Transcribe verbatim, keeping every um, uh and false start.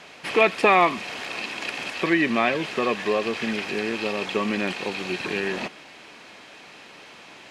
We've got um, three males that are brothers in this area that are dominant over this area.